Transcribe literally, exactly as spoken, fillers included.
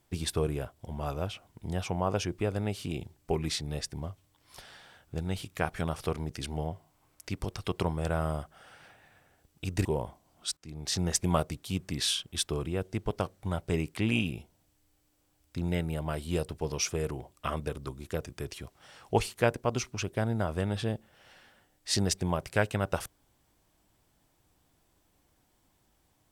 ιστορία ομάδας, μιας ομάδας η οποία δεν έχει πολύ συναίσθημα, δεν έχει κάποιον αυθορμητισμό, τίποτα το τρομερά ιντρικό στην συναισθηματική της ιστορία, τίποτα να περικλείει την έννοια μαγεία του ποδοσφαίρου, underdog ή κάτι τέτοιο. Όχι κάτι πάντως που σε κάνει να δένεσαι συναισθηματικά και να τα